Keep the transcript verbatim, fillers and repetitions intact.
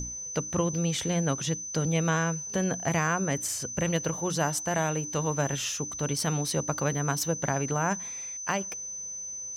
to prúd myšlienok, že to nemá ten rámec, pre mňa trochu zastaralý toho veršu, ktorý sa musí opakovať a má svoje pravidlá. Aj